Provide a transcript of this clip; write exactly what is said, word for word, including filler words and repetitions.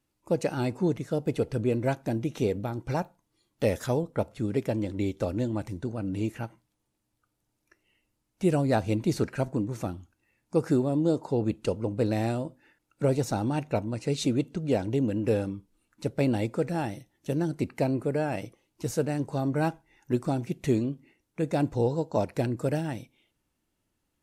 ก็จะอายคู่ที่เขาไปจดทะเบียนรักกันที่เขตบางพลัดแต่เขากลับอยู่ด้วยกันอย่างดีต่อเนื่องมาถึงทุกวันนี้ครับที่เราอยากเห็นที่สุดครับคุณผู้ฟังก็คือว่าเมื่อโควิดจบลงไปแล้วเราจะสามารถกลับมาใช้ชีวิตทุกอย่างได้เหมือนเดิมจะไปไหนก็ได้จะนั่งติดกันก็ได้จะแสดงความรักหรือความคิดถึงโดยการโผล่เข้ากอดกันก็ได้